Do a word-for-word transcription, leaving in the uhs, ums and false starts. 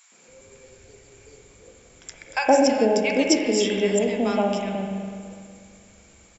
как сделать двигатель из железной банки?